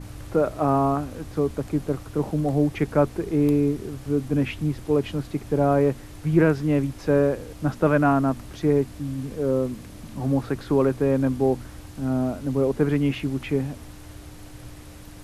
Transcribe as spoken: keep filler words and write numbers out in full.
a co taky trochu mohou čekat i v dnešní společnosti, která je výrazně více nastavená na přijetí eh, homosexuality nebo, eh, nebo je otevřenější vůči